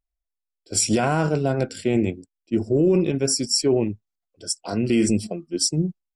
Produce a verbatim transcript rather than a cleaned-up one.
Das jahrelange Training, die hohen Investitionen und das Anlesen von Wissen